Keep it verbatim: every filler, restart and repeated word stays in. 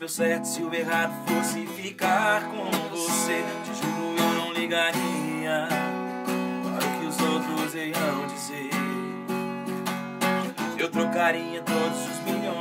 Meu certo, se o errado fosse ficar com você, te juro eu não ligaria para o que os outros irão dizer. Eu trocaria todos os milhões